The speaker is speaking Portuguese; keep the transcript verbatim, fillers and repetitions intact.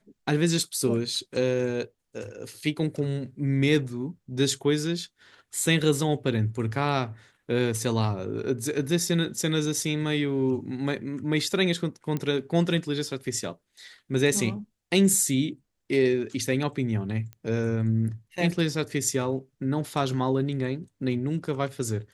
Às vezes as pessoas uh, uh, ficam com medo das coisas sem razão aparente, porque há, uh, sei lá, a dizer, a dizer cena- cenas assim meio, me- meio estranhas cont- contra, contra a inteligência artificial. Mas é assim, Uhum. em si, eh, isto é em opinião, né? Um, a Certo. inteligência artificial não faz mal a ninguém, nem nunca vai fazer.